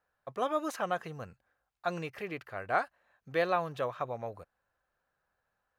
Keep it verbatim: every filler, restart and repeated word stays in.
माब्लाबाबो सानाखैमोन आंनि क्रेडिट कार्डआ बे लाउन्जआव हाबा मावगोन!